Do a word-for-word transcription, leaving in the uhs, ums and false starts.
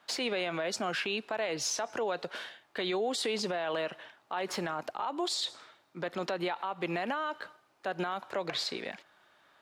Sīvajiem, vai es no šī pareizi saprotu, ka jūsu izvēle ir aicināt abus, bet nu tad, ja abi nenāk, tad nāk progresīvie?